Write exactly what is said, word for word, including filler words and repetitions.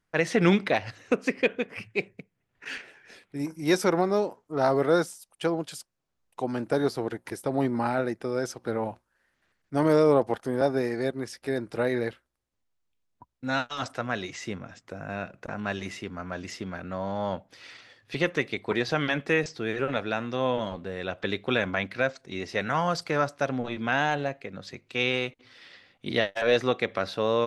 parece nunca. O sea, que- Y, y eso, hermano, la verdad he escuchado muchos comentarios sobre que está muy mal y todo eso, pero no me he dado la oportunidad de ver ni siquiera en tráiler. No, está malísima, está, está malísima, malísima. No. Fíjate que curiosamente estuvieron hablando de la película de Minecraft y decían, no, es que va a estar muy mala, que no sé qué. Y ya ves lo que pasó